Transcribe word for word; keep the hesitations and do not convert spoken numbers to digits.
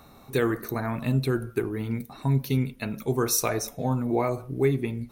Derek Clown entered the ring honking an oversized horn while waving.